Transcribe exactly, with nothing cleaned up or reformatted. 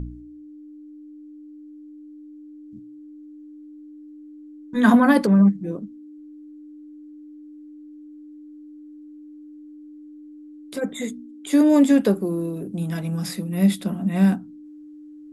うん、あんまないと思いますよ。じゃあ、ち注文住宅になりますよね、したらね。